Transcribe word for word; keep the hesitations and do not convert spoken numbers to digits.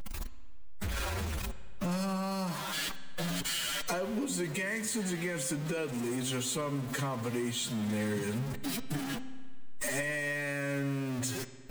I was the Gangsters Against the Dudleys, or some combination therein. And